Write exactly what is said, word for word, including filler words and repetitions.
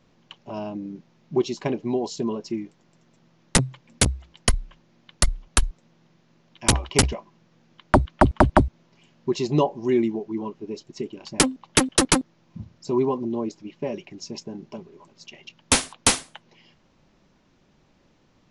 um, which is kind of more similar to our kick drum, which is not really what we want for this particular sound. So we want the noise to be fairly consistent, don't really want it to change.